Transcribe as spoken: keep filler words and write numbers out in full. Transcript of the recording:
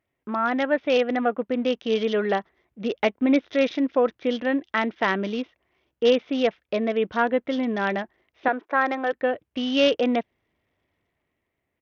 മാനവസേവന വകുപ്പിന്റെ കീഴിലുള്ള the administration for children and families (A C F) എന്ന വിഭാഗത്തിൽ നിന്നാണ് സംസ്ഥാനങ്ങൾക്ക് ടി എ എൻ എഫ്